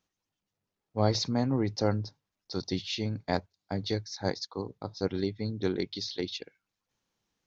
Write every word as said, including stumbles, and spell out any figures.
Wiseman returned to teaching at Ajax High School after leaving the legislature.